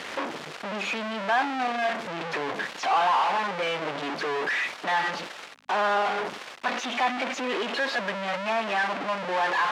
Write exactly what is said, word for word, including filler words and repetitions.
di sini banget gitu, seolah-olah ada yang begitu. Nah, uh, percikan kecil itu sebenarnya yang membuat